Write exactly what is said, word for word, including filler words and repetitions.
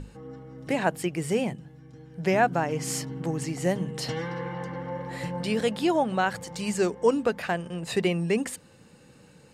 Wer hat sie gesehen? Wer weiß, wo sie sind? Die Regierung macht diese Unbekannten für den links